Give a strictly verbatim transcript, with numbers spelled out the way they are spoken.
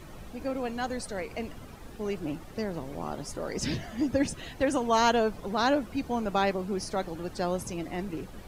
We go to another story, and believe me, there's a lot of stories. there's there's a lot of a lot of people in the Bible who struggled with jealousy and envy.